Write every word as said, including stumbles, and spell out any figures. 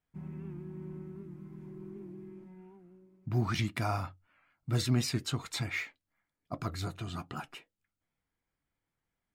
Bůh říká, vezmi si, co chceš, a pak za to zaplať.